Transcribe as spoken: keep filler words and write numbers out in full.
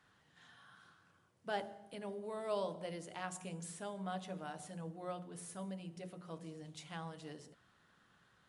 But in a world that is asking so much of us, in a world with so many difficulties and challenges,